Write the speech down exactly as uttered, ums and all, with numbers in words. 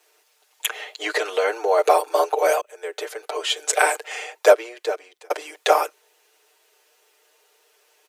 You can learn more about monk oil and their different potions at w w w dot